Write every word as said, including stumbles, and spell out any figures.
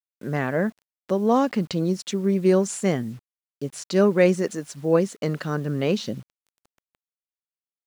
matter, the law continues to reveal sin. It still raises its voice in condemnation.